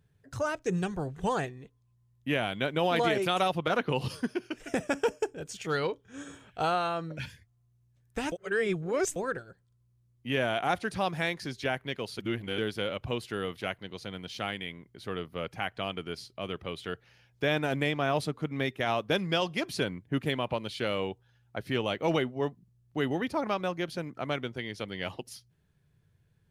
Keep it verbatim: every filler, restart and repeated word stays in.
Clapton number one. Yeah, no, no idea. Like, it's not alphabetical. That's true. Um, that order was order. Yeah, after Tom Hanks is Jack Nicholson. There's a, a poster of Jack Nicholson in The Shining sort of uh, tacked onto this other poster. Then a name I also couldn't make out. Then Mel Gibson, who came up on the show. I feel like, oh, wait, were, wait, were we talking about Mel Gibson? I might have been thinking something else.